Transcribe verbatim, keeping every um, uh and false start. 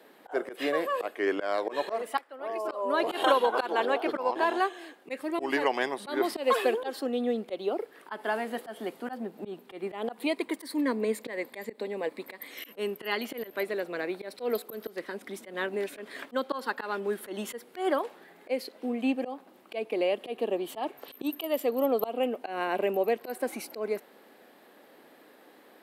que tiene a que la hago enojar. Exacto, no hay, que, no hay que provocarla, no hay que provocarla. Mejor vamos, un libro a, menos, vamos a despertar su niño interior a través de estas lecturas, mi, mi querida Ana. Fíjate que esta es una mezcla de que hace Toño Malpica entre Alicia en el País de las Maravillas, todos los cuentos de Hans Christian Andersen. No todos acaban muy felices, pero es un libro que hay que leer, que hay que revisar y que de seguro nos va a, re, a remover todas estas historias